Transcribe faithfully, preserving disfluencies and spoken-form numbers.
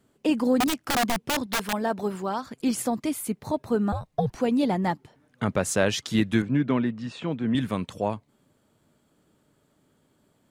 Égrognés comme des porcs devant l'abreuvoir, ils sentaient ses propres mains empoigner la nappe. Un passage qui est devenu dans l'édition deux mille vingt-trois